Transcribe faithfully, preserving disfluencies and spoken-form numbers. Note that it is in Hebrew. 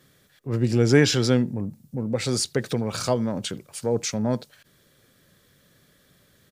ובגלל זה יש לזה, מולבש איזה ספקטרום רחב מאוד של הפרעות שונות.